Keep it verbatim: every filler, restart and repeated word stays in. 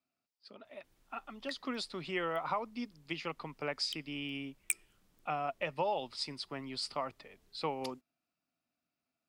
So I'm just curious to hear, how did visual complexity uh, evolve since when you started? So